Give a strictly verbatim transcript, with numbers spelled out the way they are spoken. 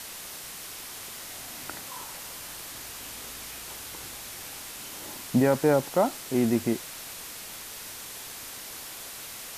यहाँ पे आपका ये देखिए